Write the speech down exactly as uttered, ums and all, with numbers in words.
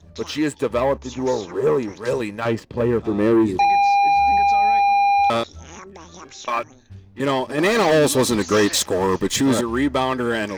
but she has developed into a really, really nice player for Mary's. You think it's, you think it's all right? Uh, uh, you know, and Anna Holz wasn't a great scorer, but she was a rebounder and a